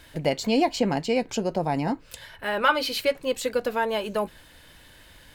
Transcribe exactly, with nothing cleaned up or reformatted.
Serdecznie. Jak się macie? Jak przygotowania? E, mamy się świetnie, przygotowania idą